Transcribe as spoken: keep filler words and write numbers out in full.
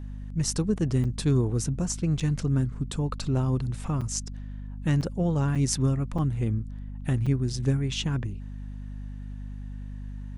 Mister Witherdale, too, was a bustling gentleman who talked loud and fast, and all eyes were upon him, and he was very shabby.